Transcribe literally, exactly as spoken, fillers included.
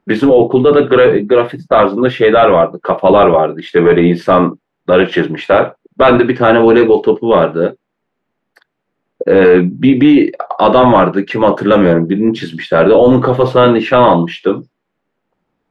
Bizim okulda da gra- grafiti tarzında şeyler vardı, kafalar vardı. İşte böyle insanları çizmişler. Ben de bir tane voleybol topu vardı. Ee, bir, bir adam vardı, kim hatırlamıyorum. Birini çizmişlerdi. Onun kafasına nişan almıştım.